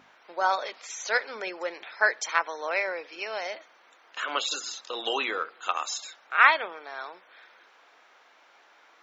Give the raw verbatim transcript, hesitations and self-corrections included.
Well, it certainly wouldn't hurt to have a lawyer review it. How much does a lawyer cost? I don't know.